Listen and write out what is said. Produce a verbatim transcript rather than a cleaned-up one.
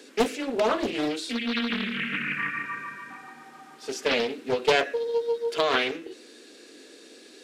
If you want to use sustain, you'll get time